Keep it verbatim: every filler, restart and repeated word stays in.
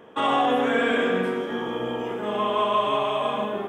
Aventura.